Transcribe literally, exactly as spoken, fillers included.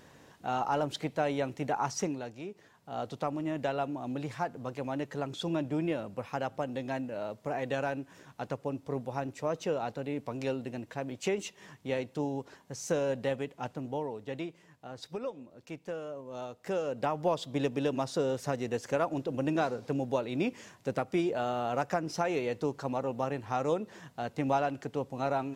uh, alam sekitar yang tidak asing lagi, uh, terutamanya dalam uh, melihat bagaimana kelangsungan dunia berhadapan dengan uh, peredaran ataupun perubahan cuaca atau dipanggil dengan climate change, iaitu Sir David Attenborough. Jadi uh, sebelum kita uh, ke Davos bila-bila masa sahaja dari sekarang untuk mendengar temu bual ini, tetapi uh, rakan saya iaitu Kamarul Bahrin Harun, uh, Timbalan Ketua Pengarang